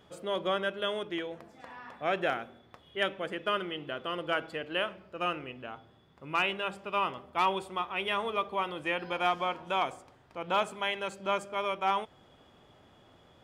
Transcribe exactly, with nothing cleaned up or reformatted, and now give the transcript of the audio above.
દસનો ઘન એટલે શું થયું? હજાર. એક પછી ત્રણ મીંડા, ત્રણ ઘાત છે એટલે ત્રણ મીંડા. માઇનસ ત્રણ કાઉસમાં અહીંયા શું લખવાનું? ઝેડ બરાબર દસ. તો દસ માઇનસ દસ કરો તો